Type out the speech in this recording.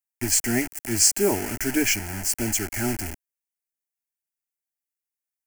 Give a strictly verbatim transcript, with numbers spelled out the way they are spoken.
His strength is still a tradition in Spencer County.